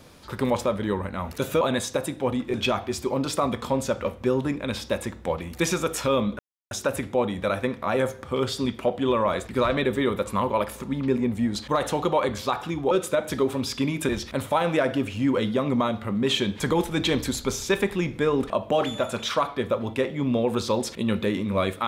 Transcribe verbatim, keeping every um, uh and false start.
Click and watch that video right now. The third, an aesthetic body, Jack, is to understand the concept of building an aesthetic body. This is a term, aesthetic body, that I think I have personally popularized because I made a video that's now got like three million views where I talk about exactly what step to go from skinny to this. And finally, I give you, a young man, permission to go to the gym to specifically build a body that's attractive, that will get you more results in your dating life.